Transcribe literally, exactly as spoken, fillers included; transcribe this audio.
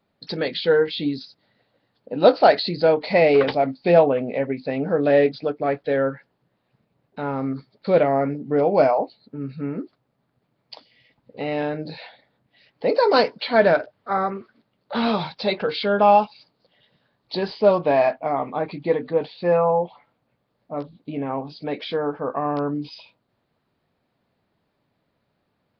to make sure she's, it looks like she's okay as I'm feeling everything. Her legs look like they're um, put on real well. Mm-hmm. And I think I might try to um, oh, take her shirt off just so that um, I could get a good feel of, you know, just make sure her arms